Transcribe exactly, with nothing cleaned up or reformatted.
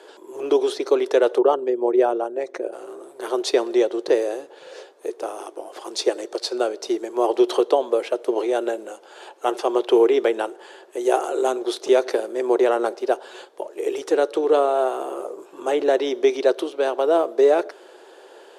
mundu guztiko literaturan memoria lanek garrantzia handia dute, eh? Eta, bon, Frantzian aipatzen da beti, Memoire d'Outre-Tombe, Chateaubrianen lan famatu hori, baina ja, lan guztiak memoria lanak dira. Bon, literatura mailari begiratuz behar bada, beak